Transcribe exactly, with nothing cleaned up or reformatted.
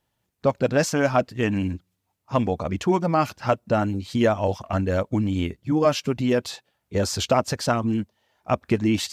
Doktor Dressel hat in Hamburg Abitur gemacht, hat dann hier auch an der Uni Jura studiert, erste Staatsexamen abgelegt,